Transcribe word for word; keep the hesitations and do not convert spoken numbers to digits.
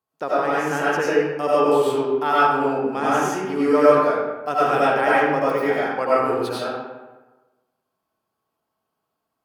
तपाईँ साँच्चै अब उसो आफ्नो मासिक न्युयोर्कर अथवा टाइम पत्रिका पढ्नुहुन्छ?